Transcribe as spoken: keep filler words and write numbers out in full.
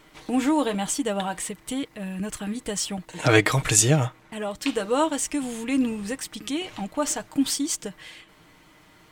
Bonjour et merci d'avoir accepté euh, notre invitation. Avec grand plaisir. Alors tout d'abord, est-ce que vous voulez nous expliquer en quoi ça consiste